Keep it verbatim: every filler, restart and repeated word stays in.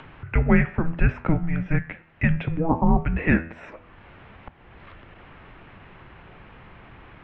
away from disco music into more urban hits.